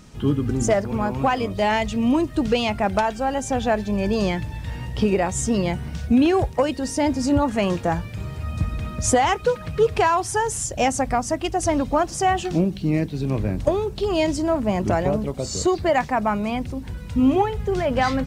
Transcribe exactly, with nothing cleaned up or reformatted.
Tudo brinco. Certo, com uma qualidade, muito bem acabados. Olha essa jardineirinha, que gracinha. mil oitocentos e noventa. Certo? E calças, essa calça aqui tá saindo quanto, Sérgio? um mil quinhentos e noventa. um mil quinhentos e noventa, olha, um super acabamento, muito legal.